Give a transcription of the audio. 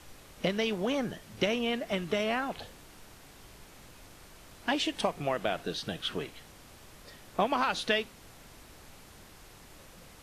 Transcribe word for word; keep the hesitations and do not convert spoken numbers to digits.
And they win day in and day out. I should talk more about this next week. Omaha Steak.